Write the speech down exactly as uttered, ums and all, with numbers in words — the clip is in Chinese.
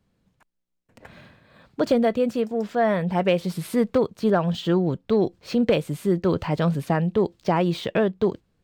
目前的天气部分，台北是十四度，基隆十五度，新北十四度，台中十三度，嘉义十二度，